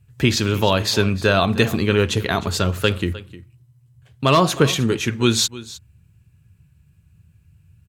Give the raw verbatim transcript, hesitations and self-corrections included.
piece of advice, and uh, I'm definitely going to go check it out myself. Thank you. My last question, Richard, was